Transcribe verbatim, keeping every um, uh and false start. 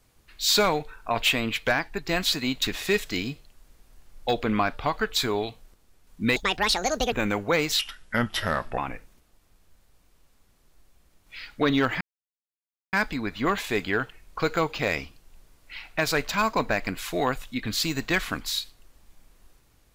So I'll change back the density to fifty, open my pucker tool, make my brush a little bigger than the waist, and tap on it. When you're happy with your figure, click OK. As I toggle back and forth, you can see the difference.